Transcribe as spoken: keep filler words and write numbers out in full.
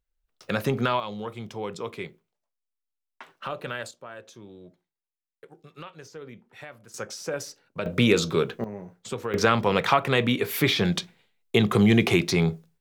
And I think now I'm working towards, okay, how can I aspire to not necessarily have the success, but be as good? Mm. So for example, I'm like, how can I be efficient in communicating